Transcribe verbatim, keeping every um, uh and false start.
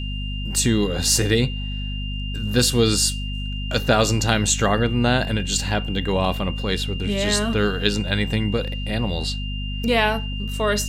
to a city. This was a thousand times stronger than that, and it just happened to go off on a place where there's yeah. just there isn't anything but animals. Yeah, forest